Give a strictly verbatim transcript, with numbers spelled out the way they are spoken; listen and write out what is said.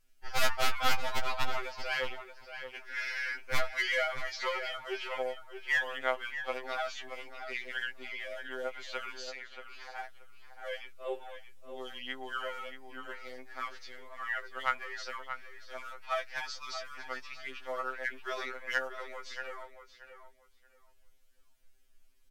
Podcast listening to my teenage daughter and really America wants to know.